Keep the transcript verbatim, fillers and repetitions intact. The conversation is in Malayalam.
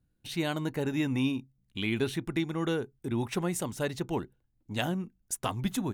ഷിയാണെന്ന് കരുതിയ നീ ലീഡർഷിപ്പ് ടീമിനോട് രൂക്ഷമായി സംസാരിച്ചപ്പോൾ ഞാൻ സ്തംഭിച്ചുപോയി.